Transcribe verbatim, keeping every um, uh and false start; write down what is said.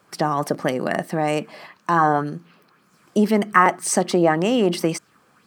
doll to play with, right? Um, even at such a young age, they